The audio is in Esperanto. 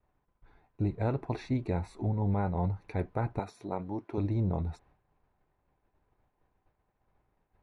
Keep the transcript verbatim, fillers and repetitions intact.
Li elpoŝigas unu manon kaj batas la mutulinon.